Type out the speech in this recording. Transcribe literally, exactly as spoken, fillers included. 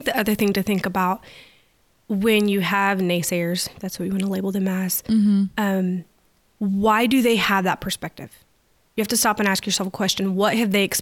The other thing to think about when you have naysayers, that's what we want to label them as, mm-hmm. um, why do they have that perspective? You have to stop and ask yourself a question. What have they experienced